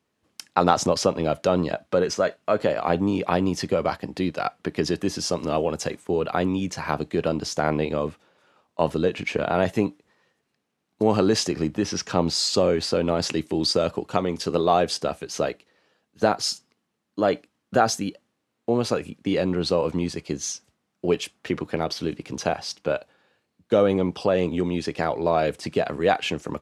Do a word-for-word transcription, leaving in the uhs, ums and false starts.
And that's not something I've done yet. But it's like, okay, I need I need to go back and do that, because if this is something I want to take forward, I need to have a good understanding of of the literature. And I think more holistically, this has come so, so nicely full circle. Coming to the live stuff, it's like, that's like, that's the, almost like the end result of music is, which people can absolutely contest, but going and playing your music out live to get a reaction from a